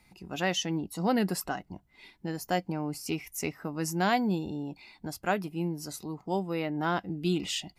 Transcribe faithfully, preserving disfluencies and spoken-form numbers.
Вважаю, що ні, цього недостатньо. Недостатньо усіх цих визнань, і насправді він заслуговує на більше.